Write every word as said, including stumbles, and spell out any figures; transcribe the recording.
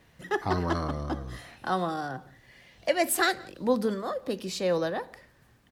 Ama. Ama. Evet, sen buldun mu peki şey olarak?